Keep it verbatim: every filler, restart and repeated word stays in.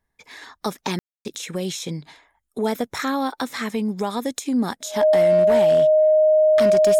of Emma's situation, where the power of having rather too much her own way, and a